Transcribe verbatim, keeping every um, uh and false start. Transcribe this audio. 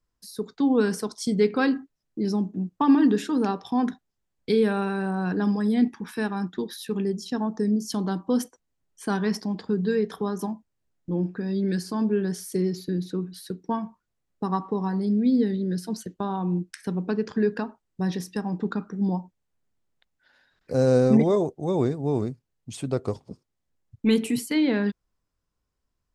surtout euh, sortis d'école, ils ont pas mal de choses à apprendre. Et euh, la moyenne pour faire un tour sur les différentes missions d'un poste, ça reste entre deux et trois ans. Donc, euh, il me semble, c'est ce, ce, ce point par rapport à les nuits, euh, il me semble, c'est pas, ça va pas être le cas. Bah, j'espère en tout cas pour moi. Euh, Mais, ouais, ouais, ouais, ouais, ouais, je suis d'accord. mais tu sais, euh,